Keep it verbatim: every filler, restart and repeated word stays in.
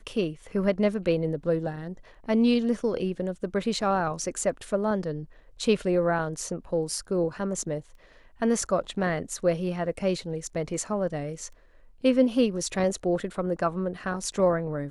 Keith, who had never been in the Blue Land, and knew little even of the British Isles except for London, chiefly around St Paul's School, Hammersmith, and the Scotch manse where he had occasionally spent his holidays. Even he was transported from the Government House drawing-room